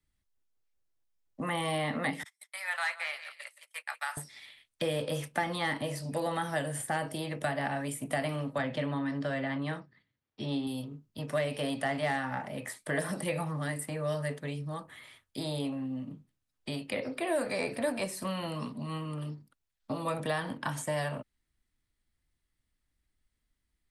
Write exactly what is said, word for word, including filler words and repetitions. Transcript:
Me, me- es verdad que lo que decís que capaz eh, España es un poco más versátil para visitar en cualquier momento del año y, y puede que Italia explote, como decís vos, de turismo. Y, y cre- creo que, creo que es un, un, un buen plan hacer